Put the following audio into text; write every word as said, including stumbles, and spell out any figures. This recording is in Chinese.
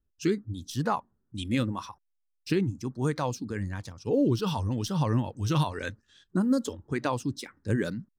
所以你知道你没有那么好，所以你就不会到处跟人家讲说哦，我是好人，我是好人，我是好人。那那种会到处讲的人，